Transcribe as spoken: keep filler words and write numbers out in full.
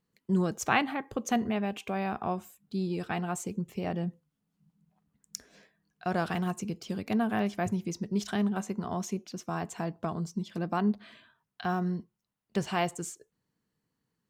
nur zwei Komma fünf Prozent Mehrwertsteuer auf die reinrassigen Pferde oder reinrassige Tiere generell. Ich weiß nicht, wie es mit nicht reinrassigen aussieht. Das war jetzt halt bei uns nicht relevant. Ähm, das heißt, es